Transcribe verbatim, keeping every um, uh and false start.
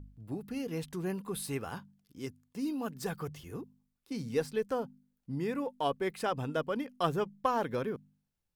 Buffet रेस्टुरेन्टको सेवा यति मज्जाको थियो कि यसले त मेरो अपेक्षाभन्दा पनि अझ पार गऱ्यो।